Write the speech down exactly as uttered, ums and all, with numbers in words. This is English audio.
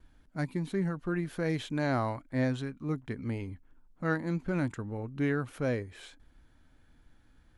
I can see her pretty face now as it looked at me, her impenetrable, dear face.